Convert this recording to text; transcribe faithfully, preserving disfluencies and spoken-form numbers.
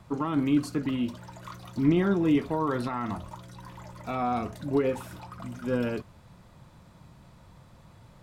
run needs to be nearly horizontal uh, with the